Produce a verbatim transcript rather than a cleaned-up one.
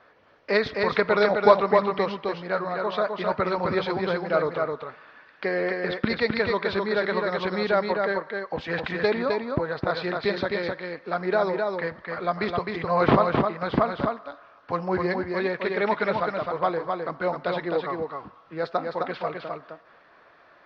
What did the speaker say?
es por qué perdemos cuatro minutos en mirar una cosa y no perdemos diez segundos en mirar otra. Que expliquen qué es lo que se mira, qué es lo que no se mira, por qué, o si es criterio, pues ya está. Si él piensa que la ha mirado, que la han visto y no es falta, pues muy bien. Oye, es que creemos que no es falta, pues vale, campeón, te has equivocado. Y ya está, porque es falta.